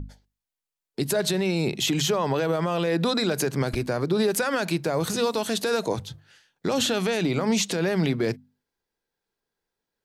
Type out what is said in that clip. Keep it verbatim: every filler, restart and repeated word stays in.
מצד שני, שלשום, הרב אמר לדודי לצאת מהכיתה, ודודי יצא מהכיתה, הוא החזיר אותו אחרי שתי דקות. לא שווה לי, לא משתלם לי בית.